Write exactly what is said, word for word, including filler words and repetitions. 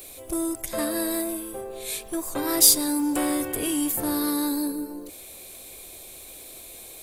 不开有花香的地方。